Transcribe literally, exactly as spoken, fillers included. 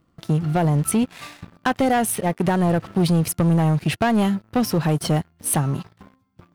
w Walencji. A teraz, jak dany rok później wspominają Hiszpanie, posłuchajcie sami.